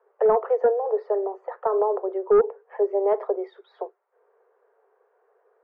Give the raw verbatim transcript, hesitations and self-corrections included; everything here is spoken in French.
L'emprisonnement de seulement certains membres du groupe faisait naître des soupçons.